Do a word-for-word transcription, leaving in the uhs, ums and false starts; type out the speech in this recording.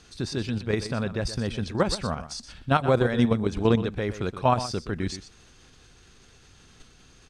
decisions based on a destination's restaurants, not whether anyone was willing to pay for the costs of producing